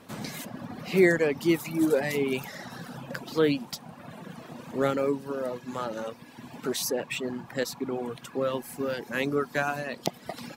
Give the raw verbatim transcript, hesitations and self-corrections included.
here to give you a complete run over of my Perception Pescador twelve foot angler kayak.